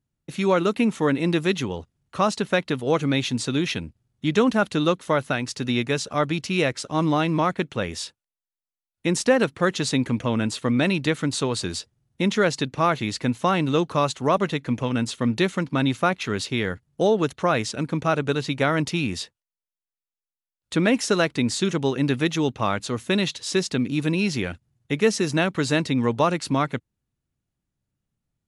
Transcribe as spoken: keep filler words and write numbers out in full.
If you are looking for an individual, cost-effective automation solution, you don't have to look far thanks to the I G A S R B T X online marketplace. Instead of purchasing components from many different sources, interested parties can find low-cost robotic components from different manufacturers here, all with price and compatibility guarantees. To make selecting suitable individual parts or finished system even easier, I G A S is now presenting Robotics Market